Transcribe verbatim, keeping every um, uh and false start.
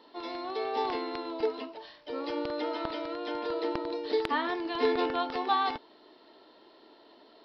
I'm gonna buckle my